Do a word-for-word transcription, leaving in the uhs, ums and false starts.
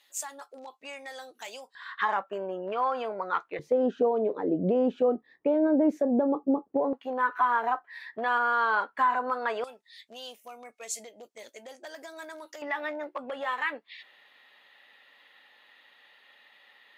Sana umappear na lang kayo. Harapin ninyo yung mga accusation, yung allegation. Kaya nga guys, sandamakmak po ang kinakaharap na karma ngayon ni former President Duterte. Dahil talaga nga naman kailangan niyang pagbayaran.